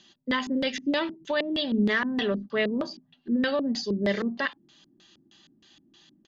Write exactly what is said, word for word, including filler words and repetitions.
La selección fue eliminada de los Juegos luego de su derrota.